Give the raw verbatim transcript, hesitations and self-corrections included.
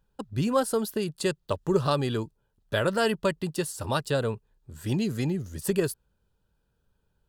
బీమా సంస్థ ఇచ్చే తప్పుడు హామీలు, పెడదారి పట్టించే సమాచారం విని విని విసుగేస్తోంది.